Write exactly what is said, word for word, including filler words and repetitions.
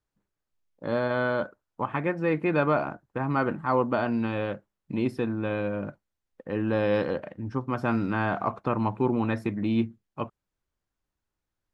آه وحاجات زي كده بقى فاهمة. بنحاول بقى ن- نقيس ال ال نشوف مثلا أكتر موتور مناسب ليه.